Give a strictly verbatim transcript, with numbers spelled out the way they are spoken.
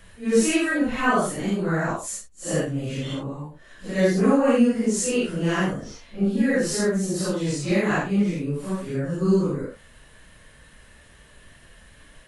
You're safer in the palace than anywhere else, said the Major Domo, but there's no way you can escape from the island, and here the servants and soldiers dare not injure you for fear of the Boolooroo.